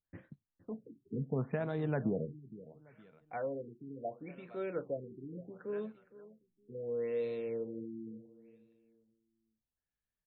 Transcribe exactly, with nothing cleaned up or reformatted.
¿Cuántos océanos hay en la Tierra? A ver, el Océano Pacífico, el Océano Atlántico, el